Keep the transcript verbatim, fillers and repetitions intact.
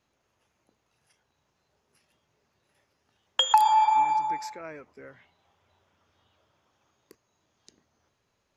There's a big sky up there.